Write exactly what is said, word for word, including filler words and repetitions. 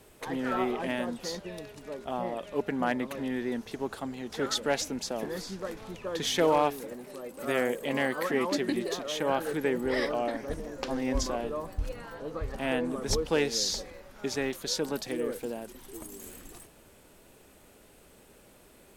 community and uh, open-minded community, and people come here to express themselves, to show off their inner creativity, to show off who they really are on the inside. And this place is a facilitator for that.